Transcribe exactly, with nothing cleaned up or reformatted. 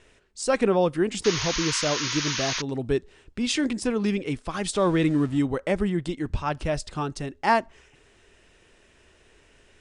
Second of all, if you're interested in helping us out and giving back a little bit, be sure and consider leaving a five-star rating and review wherever you get your podcast content at.